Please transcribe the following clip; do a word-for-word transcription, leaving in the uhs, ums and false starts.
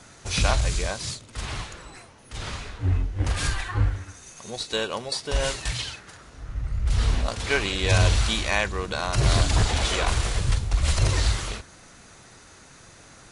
shot, I guess. Almost dead, almost dead. Not good, he uh, de-aggroed on uh, Gia.